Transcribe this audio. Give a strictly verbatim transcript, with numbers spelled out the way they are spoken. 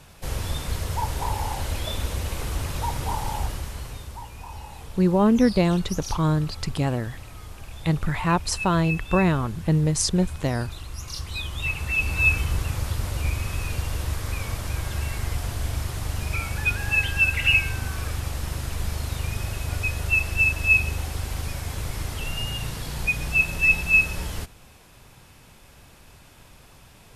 We wander down to the pond together, and perhaps find Brown and Miss Smith there.